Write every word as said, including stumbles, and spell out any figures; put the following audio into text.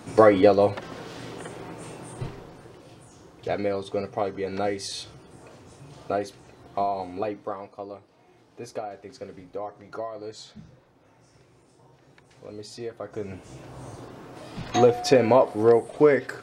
bright yellow. That male is going to probably be a nice, nice um, light brown color. This guy I think is going to be dark regardless. Let me see if I can lift him up real quick.